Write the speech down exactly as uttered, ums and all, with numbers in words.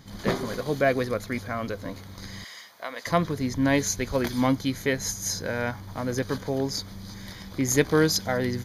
definitely. The whole bag weighs about three pounds, I think. Um, it comes with these nice, they call these monkey fists uh, on the zipper pulls. These zippers are these